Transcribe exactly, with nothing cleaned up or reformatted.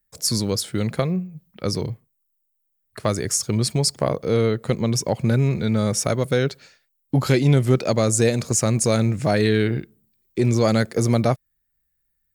zu sowas führen kann. Also quasi Extremismus äh, könnte man das auch nennen in der Cyberwelt. Ukraine wird aber sehr interessant sein, weil in so einer, also man darf